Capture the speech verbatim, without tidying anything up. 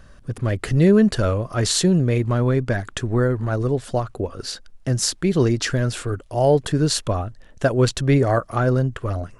With my canoe in tow, I soon made my way back to where my little flock was, and speedily transferred all to the spot that was to be our island dwelling.